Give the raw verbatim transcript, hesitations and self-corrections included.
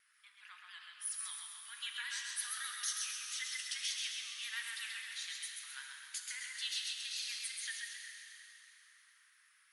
Problem smogu, ponieważ corocznie przedwcześnie umiera wiele tysięcy Polaków. czterdzieści tysięcy przed